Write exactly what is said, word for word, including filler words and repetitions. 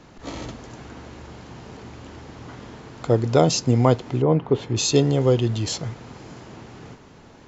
когда снимать пленку с весеннего редиса